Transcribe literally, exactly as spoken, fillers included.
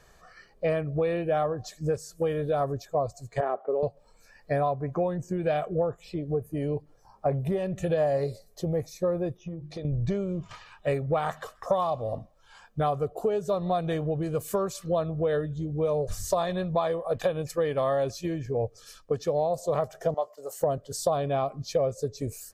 and weighted average, this weighted average cost of capital. And I'll be going through that worksheet with you again today to make sure that you can do a W A C problem. Now, the quiz on Monday will be the first one where you will sign in by attendance radar as usual, but you'll also have to come up to the front to sign out and show us that you've